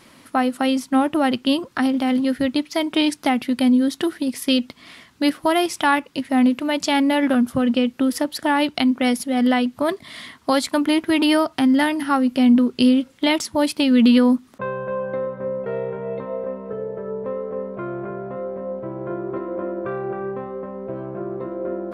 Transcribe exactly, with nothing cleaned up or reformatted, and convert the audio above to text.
Wi-Fi is not working. I'll tell you a few tips and tricks that you can use to fix it. Before I start, if you are new to my channel, don't forget to subscribe and press bell icon. Watch complete video and learn how you can do it. Let's watch the video.